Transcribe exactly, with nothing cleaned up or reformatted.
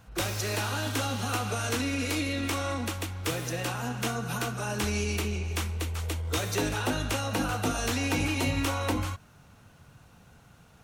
गजरा गभाबाली मो गजरा गभाबाली गजरा गभाबाली